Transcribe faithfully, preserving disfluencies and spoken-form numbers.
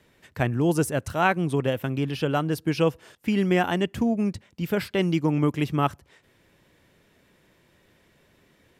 Kein loses Ertragen, so der evangelische Landesbischof, vielmehr eine Tugend, die Verständigung möglich macht.